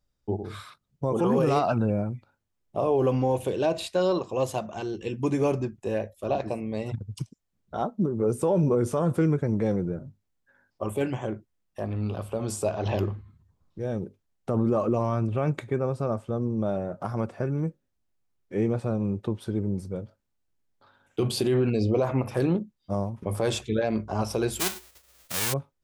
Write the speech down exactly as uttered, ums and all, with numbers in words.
و- ما واللي كله هو ايه، بالعقل يعني. اه ولما وافق لها تشتغل خلاص هبقى ال- البودي جارد بتاعك، فلا كان ايه. يا عم بس هو صراحة الفيلم كان جامد يعني. هو الفيلم حلو، يعني من الافلام السقا الحلوه. جامد. طب لو لو هنرانك كده مثلا افلام آه، احمد حلمي، ايه مثلا توب ثلاثة بالنسبه لك؟ توب ثلاثة بالنسبه لي احمد حلمي، اه. ما فيهاش كلام، عسل اسود، ايوه.